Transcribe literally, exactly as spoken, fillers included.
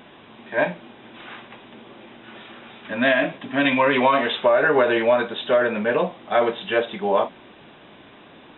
Okay? And then, depending where you want your spider, whether you want it to start in the middle, I would suggest you go up